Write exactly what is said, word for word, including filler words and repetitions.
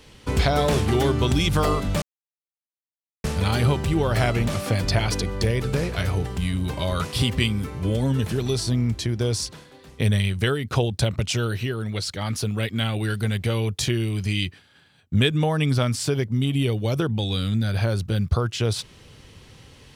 Pal, your believer. And I hope you are having a fantastic day today. I hope you are keeping warm if you're listening to this in a very cold temperature here in Wisconsin. Right now, we are going to go to the Mid-Mornings on Civic Media weather balloon that has been purchased